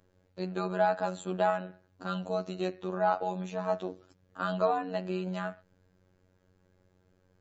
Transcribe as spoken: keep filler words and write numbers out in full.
iddoo biraa kan Sudaan kan kooti jetturraa oomisha hatu aangawaan nageenyaa